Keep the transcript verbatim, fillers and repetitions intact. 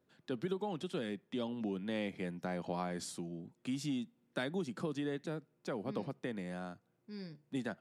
就比如讲有足侪中文的现代化的词，其实台语是靠这个才才有法度发展的啊。嗯，你讲